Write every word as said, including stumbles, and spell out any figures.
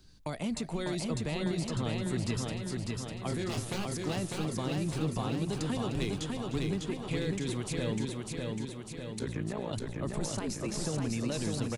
Our antiquary's abandoned time for distance. Our very fast glance from the binding to the bottom of the title page, where the mythic characters were spelled, are precisely so many letters of